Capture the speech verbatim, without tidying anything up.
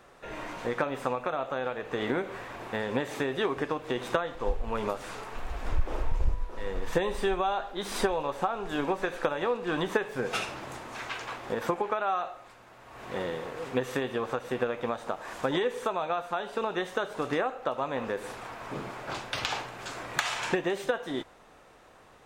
神様から与えられているメッセージを受け取っていきたいと思います。先週はいっ章のさんじゅうご節からよんじゅうに節、そこからメッセージをさせていただきました。イエス様が最初の弟子たちと出会った場面です。で、弟子たち